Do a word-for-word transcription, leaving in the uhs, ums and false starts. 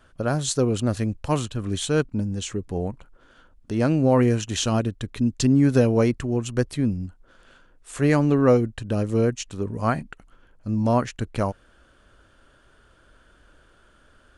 But as there was nothing positively certain in this report, the young warriors decided to continue their way towards Bethune, free on the road to diverge to the right and march to Cal.